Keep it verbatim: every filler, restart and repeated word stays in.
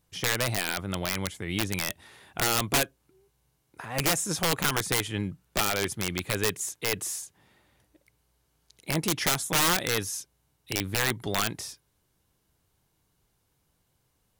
share they have and the way in which they're using it. Um, but I guess this whole conversation bothers me because it's it's antitrust law is a very blunt